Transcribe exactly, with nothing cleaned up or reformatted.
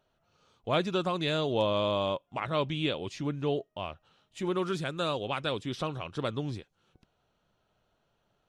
我还记得当年我马上要毕业，我去温州啊，去温州之前呢，我爸带我去商场置办东西。